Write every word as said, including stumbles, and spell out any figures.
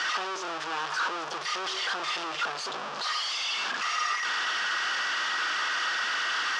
Eisenhower was the first company president.